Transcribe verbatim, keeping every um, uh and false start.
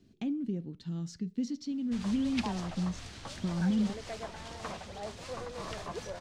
enviable task of visiting and reviewing gardens for our members.